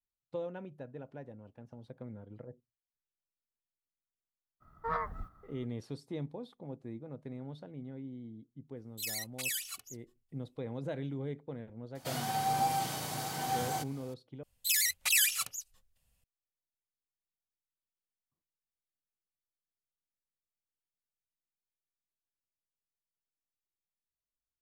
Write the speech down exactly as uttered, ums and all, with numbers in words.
Toda una mitad de la playa, no alcanzamos a caminar el resto. En esos tiempos, como te digo, no teníamos al niño y, y pues nos dábamos, eh, nos podíamos dar el lujo de ponernos a caminar eh, uno o dos kilómetros.